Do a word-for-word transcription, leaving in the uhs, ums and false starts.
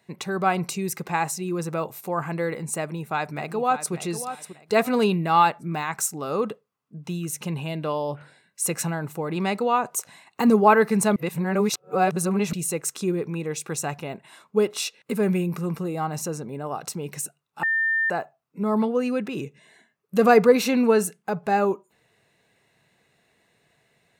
Turbine two's capacity was about four hundred seventy-five megawatts, which is definitely not max load. These can handle six hundred forty megawatts. And the water consumption was only fifty-six cubic meters per second, which, if I'm being completely honest, doesn't mean a lot to me because that normally would be. The vibration was about